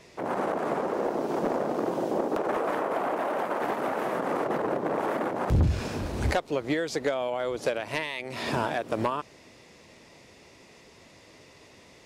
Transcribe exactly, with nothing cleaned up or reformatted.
A couple of years ago, I was at a hang uh, at the mine.